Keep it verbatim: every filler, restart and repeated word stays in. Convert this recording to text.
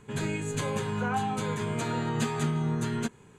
peaceful crowd.